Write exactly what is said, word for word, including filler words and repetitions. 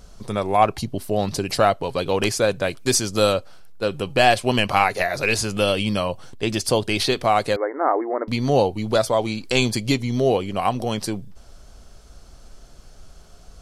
something that a lot of people fall into the trap of. Like, oh, they said like this is the the the Bash Women podcast, or this is the, you know, they just talk they shit podcast. Like, nah, we want to be more. We that's why we aim to give you more. You know, I'm going to